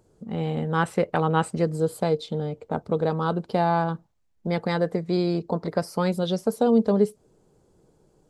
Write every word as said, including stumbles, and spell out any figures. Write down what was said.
É, nasce, ela nasce dia dezessete, né? Que tá programado, porque a minha cunhada teve complicações na gestação, então eles